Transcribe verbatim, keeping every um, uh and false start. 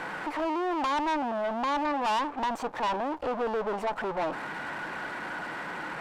ओंखायनो मा नांनो मा नांला मानसिफ्रानो एभेलेबेल जाफैबाय।